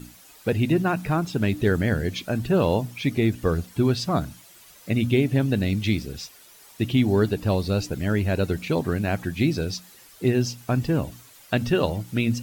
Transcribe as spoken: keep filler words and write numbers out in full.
But he did not consummate their marriage until she gave birth to a son, and he gave him the name Jesus. The key word that tells us that Mary had other children after Jesus is until. Until means